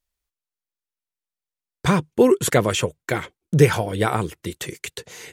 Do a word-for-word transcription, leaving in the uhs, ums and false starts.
Pappor ska vara tjocka, det har jag alltid tyckt.